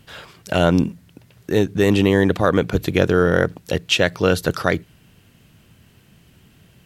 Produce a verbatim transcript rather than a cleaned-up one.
Um, it, the engineering department put together a, a checklist, a criteria